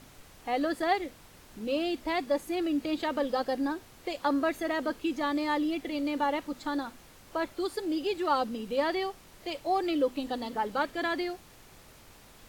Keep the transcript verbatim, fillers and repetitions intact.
Hello sir, में इत्थै दस्सें मिंटें शा बलगा करनां ते अमृतसरै बक्खी जाने आह्लियें ट्रेनें बारै पुच्छा नां, पर तुस मिगी जोआब नेईं देआ दे ओ ते होरनें लोकें कन्नै गल्ल बात करा दे ओ।